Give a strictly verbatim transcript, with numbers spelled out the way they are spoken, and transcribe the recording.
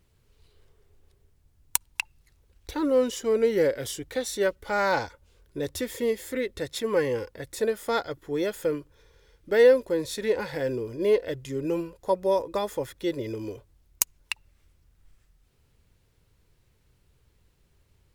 Tano nsuo no yɛ asu kɛseɛ paa a n'atifi firi Tachibana a ɛtene fa apueeɛ fam bɛyɛ nkwansiri ahanu ne aduonum kɔbɔ Gulf of Guinea no mu.